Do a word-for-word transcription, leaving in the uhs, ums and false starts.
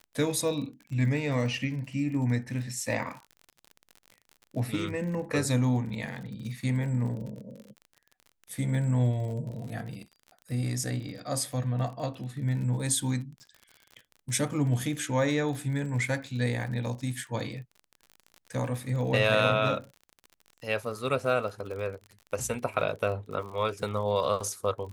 توصل لمية وعشرين كيلو متر في الساعة. وفي امم منه كذا لون، يعني في منه في منه يعني زي زي أصفر منقط، وفي منه أسود وشكله مخيف شوية، وفي منه شكل يعني لطيف شوية. تعرف ايه هو الحيوان هي ده؟ هي فزورة سهلة، خلي بالك، بس انت حرقتها لما قلت ان هو اصفر